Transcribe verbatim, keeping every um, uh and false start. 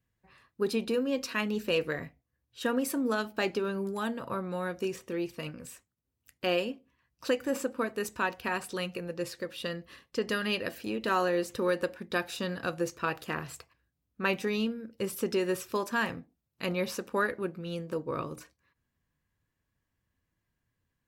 Would you do me a tiny favor? Show me some love by doing one or more of these three things. A, click the support this podcast link in the description to donate a few dollars toward the production of this podcast. My dream is to do this full time, and your support would mean the world.